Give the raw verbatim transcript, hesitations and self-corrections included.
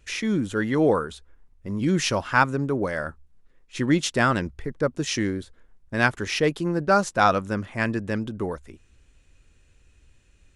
Shoes are yours, and you shall have them to wear." She reached down and picked up the shoes, and after shaking the dust out of them, handed them to Dorothy.